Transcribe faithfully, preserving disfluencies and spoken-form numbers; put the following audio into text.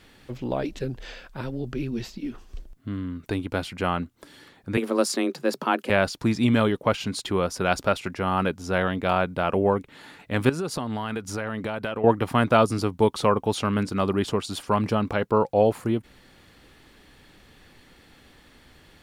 of light, and I will be with you. Hmm. Thank you, Pastor John. And thank you for listening to this podcast. Please email your questions to us at ask pastor john at desiring god dot org and visit us online at desiring god dot org to find thousands of books, articles, sermons, and other resources from John Piper, all free of